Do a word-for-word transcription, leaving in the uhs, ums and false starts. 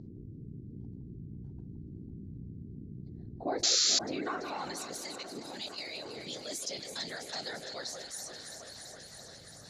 Courses do not call on a specific component area will be listed under other courses.